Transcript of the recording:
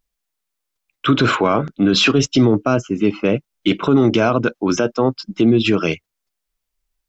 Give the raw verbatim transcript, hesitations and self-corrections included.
Toutefois, ne surestimons pas ces effets et prenons garde aux attentes démesurées.